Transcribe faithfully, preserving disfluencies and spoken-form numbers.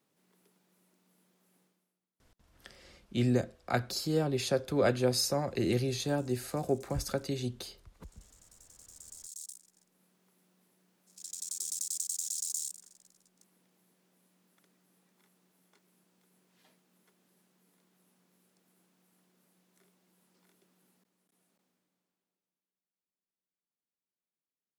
Ils acquièrent les châteaux adjacents et érigèrent des forts aux points stratégiques.